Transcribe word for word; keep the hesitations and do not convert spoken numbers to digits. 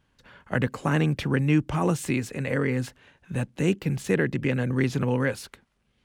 are declining to renew policies in areas that they consider to be an unreasonable risk.